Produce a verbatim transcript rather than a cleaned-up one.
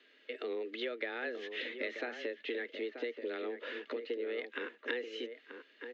en biogaz. Et ça, c'est une activité que nous allons continuer à inciter.